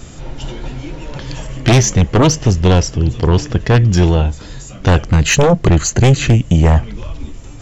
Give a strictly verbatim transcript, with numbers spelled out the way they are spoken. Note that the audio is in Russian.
Песня «Просто здравствуй, просто как дела?» Так начну при встрече я.